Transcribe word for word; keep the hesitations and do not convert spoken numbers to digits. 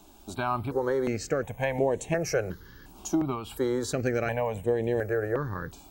down, people maybe start to pay more attention to those fees, something that I know is very near and dear to your heart.